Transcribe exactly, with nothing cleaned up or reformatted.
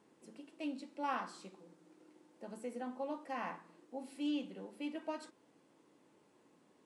O que que tem de plástico? Então, vocês irão colocar o vidro. O vidro pode